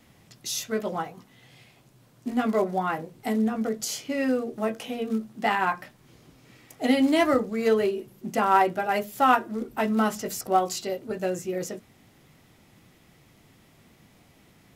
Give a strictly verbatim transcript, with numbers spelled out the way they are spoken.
shriveling, number one. And number two, what came back, and it never really died, but I thought I must have squelched it with those years of